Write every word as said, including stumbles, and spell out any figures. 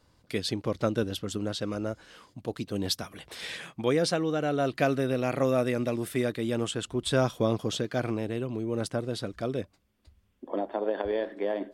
que es importante después de una semana un poquito inestable. Voy a saludar al alcalde de la Roda de Andalucía, que ya nos escucha, Juan José Carnerero. Muy buenas tardes, alcalde. Buenas tardes, Javier. ¿Qué hay?